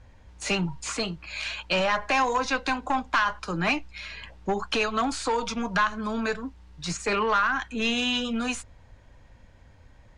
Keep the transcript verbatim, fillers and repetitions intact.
Sim, sim. É, até hoje eu tenho contato, né? Porque eu não sou de mudar número de celular e no